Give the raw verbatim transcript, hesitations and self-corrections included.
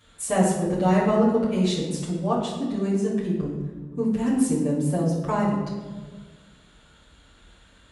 It says with a diabolical patience to watch the doings of people who fancy themselves private.